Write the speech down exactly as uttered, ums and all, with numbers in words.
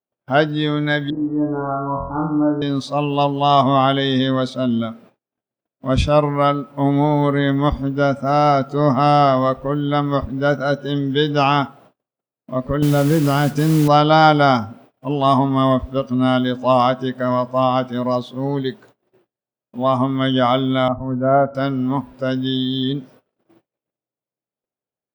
هدي نبينا محمد صلى الله عليه وسلم، وشر الأمور محدثاتها، وكل محدثة بدعة، وكل بدعة ضلالة. اللهم وفقنا لطاعتك وطاعة رسولك، اللهم اجعلنا هداة مهتدين.